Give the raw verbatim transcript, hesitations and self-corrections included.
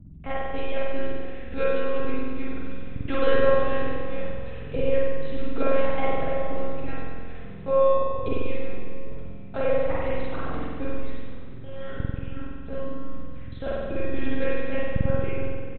Så